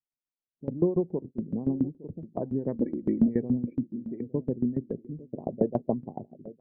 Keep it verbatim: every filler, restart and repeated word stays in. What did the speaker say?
Per loro fortuna l'angusto passaggio era breve e ne erano usciti in tempo per rimettersi in strada ed accamparsi.